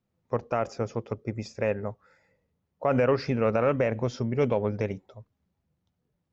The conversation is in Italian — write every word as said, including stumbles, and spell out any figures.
portarselo sotto il pipistrello, quando era uscito dall'albergo subito dopo il delitto.